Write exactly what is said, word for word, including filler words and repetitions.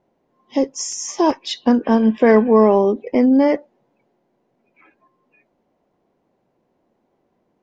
It's such an unfair world, isn't it?